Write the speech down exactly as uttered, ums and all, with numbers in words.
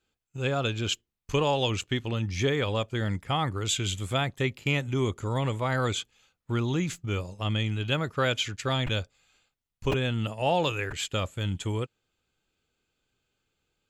they ought to just put all those people in jail up there in Congress, is the fact they can't do a coronavirus relief bill. I mean, the Democrats are trying to put in all of their stuff into it.